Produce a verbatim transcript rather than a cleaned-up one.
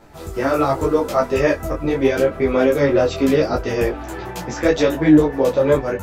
यहाँ लाखों लोग आते हैं, अपने बीआरएफ बीमारी का इलाज के लिए आते हैं। इसका जल भी लोग बोतल में भर